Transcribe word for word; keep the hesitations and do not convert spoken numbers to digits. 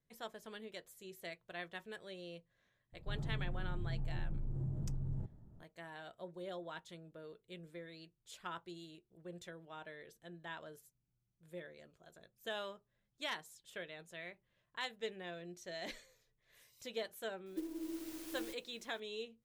myself as someone who gets seasick, but I've definitely, like one time I went on like um like a, a whale watching boat in very choppy winter waters, and that was very unpleasant. So yes, short answer. I've been known to to get some some icky tummy